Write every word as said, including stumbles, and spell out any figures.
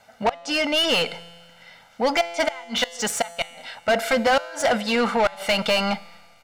What do you need? We'll get to that in just a second, but for those of you who are thinking,